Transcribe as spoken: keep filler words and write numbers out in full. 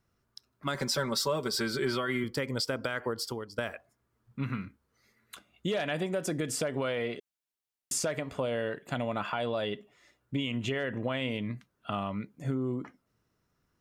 my concern with Slovis is, is are you taking a step backwards towards that? Mm-hmm. Yeah, and I think that's a good segue. Second player kind of want to highlight being Jared Wayne, um, who